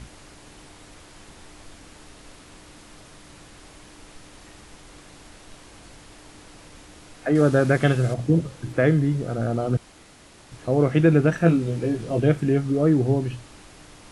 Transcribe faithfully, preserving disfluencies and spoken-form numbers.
ايوه، ده ده كانت الحكومه بتستعين بيه. انا انا أنا- هو الوحيد اللي دخل القضيه في الاف بي اي وهو مش